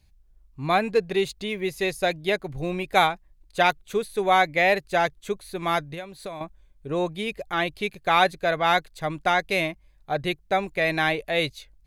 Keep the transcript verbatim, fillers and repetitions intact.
मन्द दृष्टि विशेषज्ञक भूमिका चाक्षुष वा गैर चाक्षुष माध्यमसँ रोगीक आँखिक काज करबाक क्षमताकेँ अधिकतम कयनाय अछि।